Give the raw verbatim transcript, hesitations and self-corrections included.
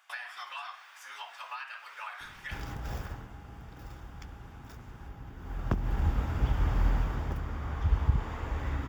แต่ครับก็ซื้อของชาวบ้านจากบนดอย